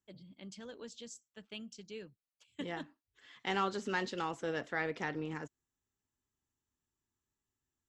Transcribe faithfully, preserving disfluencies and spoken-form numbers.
until it was just the thing to do. Yeah. And I'll just mention also that Thrive Academy has